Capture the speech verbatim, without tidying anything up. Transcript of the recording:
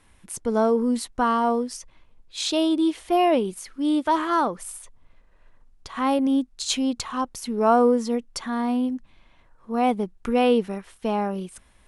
below whose boughs shady fairies weave a house. Tiny treetops rose o'er time, where the braver fairies